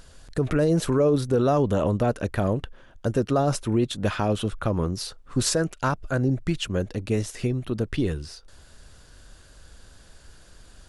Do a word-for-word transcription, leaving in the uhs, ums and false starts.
Complaints rose the louder on that account, and at last reached the House of Commons, who sent up an impeachment against him to the Peers.